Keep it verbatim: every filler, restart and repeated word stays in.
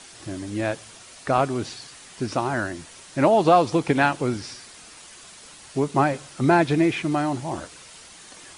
him. And yet, God was desiring. And all I was looking at was with my imagination of my own heart.